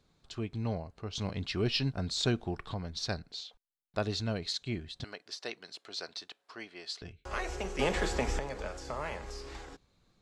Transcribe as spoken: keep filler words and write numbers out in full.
to ignore personal intuition and so-called common sense. That is no excuse to make the statements presented previously. I think the interesting thing about science